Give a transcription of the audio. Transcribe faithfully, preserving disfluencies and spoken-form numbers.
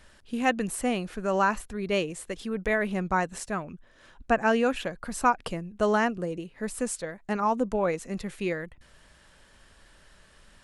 He had been saying for the last three days that he would bury him by the stone, but Alyosha, Krasotkin, the landlady, her sister, and all the boys interfered.